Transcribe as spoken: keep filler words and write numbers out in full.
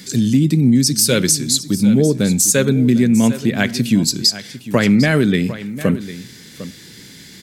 leading music services with more than seven million monthly active users, primarily from